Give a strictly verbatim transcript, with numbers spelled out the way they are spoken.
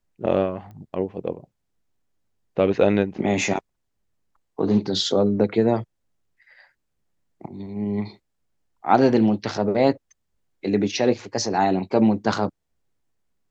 اه معروفة طبعا. طب اسألني انت. ماشي يا عم. خد انت السؤال ده كده. مم. عدد المنتخبات اللي بتشارك في كأس العالم كم منتخب؟